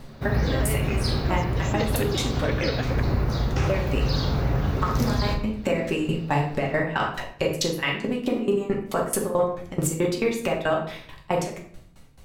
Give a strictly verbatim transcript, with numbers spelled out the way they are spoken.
Therapy. Online therapy by BetterHelp. It's designed to be convenient, flexible, and suited to your schedule. I took